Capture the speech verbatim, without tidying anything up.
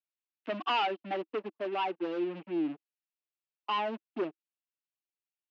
from Ars Metaphysical Library in Dreams. Ars Gift.